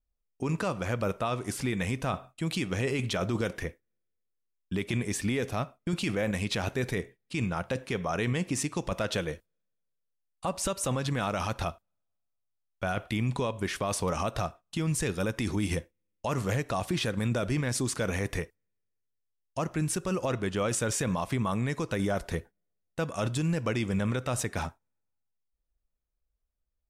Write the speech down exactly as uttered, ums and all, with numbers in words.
उनका वह बर्ताव इसलिए नहीं था क्योंकि वह एक जादूगर थे, लेकिन इसलिए था क्योंकि वह नहीं चाहते थे कि नाटक के बारे में किसी को पता चले। अब सब समझ में आ रहा था। फैब टीम को अब विश्वास हो रहा था कि उनसे गलती हुई है और वह काफी शर्मिंदा भी महसूस कर रहे थे और प्रिंसिपल और बिजॉय सर से माफी मांगने को तैयार थे। तब अर्जुन ने बड़ी विनम्रता से कहा,